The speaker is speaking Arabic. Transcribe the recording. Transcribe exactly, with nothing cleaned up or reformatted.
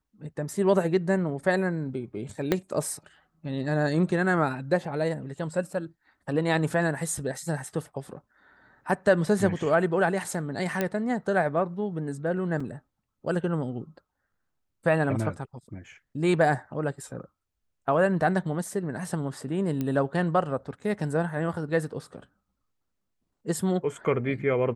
التمثيل واضح جدا، وفعلا بي- بيخليك تتأثر. يعني انا يمكن انا ما عداش عليا قبل كده مسلسل خلاني يعني فعلا احس بالاحساس اللي أنا حسيته في حفرة. حتى المسلسل اللي كنت بقول ماشي. عليه بقول عليه احسن من اي حاجة تانية، طلع برضه بالنسبة له نملة، ولا كأنه موجود فعلا لما اتفرجت تمام. على الحفرة. ماشي. ليه بقى؟ اقول لك السبب. اولا انت عندك ممثل من احسن الممثلين اللي لو كان بره تركيا كان زمان حاليا واخد جائزة اوسكار، اسمه. اوسكار دي فيها برضه